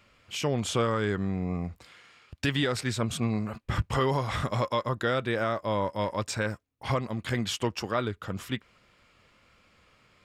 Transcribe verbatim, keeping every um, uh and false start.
Så øhm, det vi også ligesom sådan prøver at, at, at gøre, det er at, at, at tage hånd omkring de strukturelle konflikter.